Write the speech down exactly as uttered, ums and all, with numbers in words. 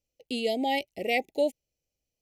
EMI Repco